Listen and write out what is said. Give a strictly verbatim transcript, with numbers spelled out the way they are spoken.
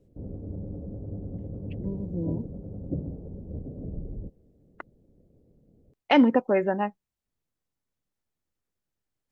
Uhum. É muita coisa, né?